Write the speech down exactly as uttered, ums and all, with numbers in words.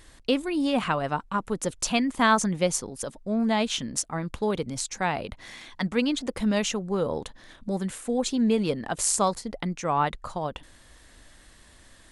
Every year, however, upwards of ten thousand vessels of all nations are employed in this trade and bring into the commercial world more than forty million of salted and dried cod.